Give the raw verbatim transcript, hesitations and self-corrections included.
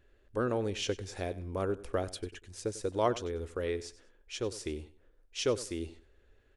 Byrne only shook his head and muttered threats which consisted largely of the phrase, "She'll see, she'll see."